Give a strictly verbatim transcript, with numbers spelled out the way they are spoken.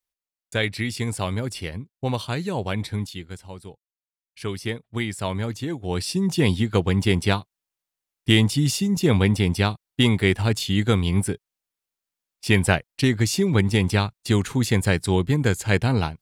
在执行扫描前，我们还要完成几个操作。首先，为扫描结果新建一个文件夹，点击新建文件夹，并给它起一个名字。现在，这个新文件夹就出现在左边的菜单栏。